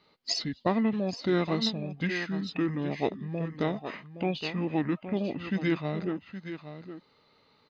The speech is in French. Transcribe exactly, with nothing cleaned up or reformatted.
Ces parlementaires sont déchus de leur mandat tant sur le plan fédéral